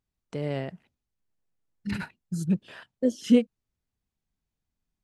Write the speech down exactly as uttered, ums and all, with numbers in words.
て。私